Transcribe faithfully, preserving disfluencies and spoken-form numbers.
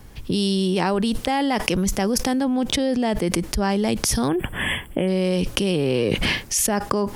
Y ahorita la que me está gustando mucho es la de The Twilight Zone, eh, que sacó